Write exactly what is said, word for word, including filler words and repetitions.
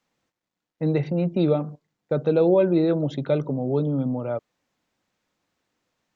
En definitiva, catalogó al video musical como bueno y memorable.